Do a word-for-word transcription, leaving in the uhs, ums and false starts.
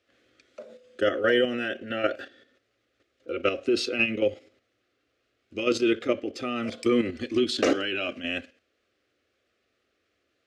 got right on that nut at about this angle, buzzed it a couple times, boom, it loosened right up, man.